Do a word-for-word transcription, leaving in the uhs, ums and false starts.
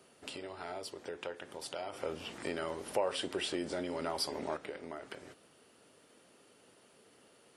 Kino has with their technical staff has, you know, far supersedes anyone else on the market, in my opinion.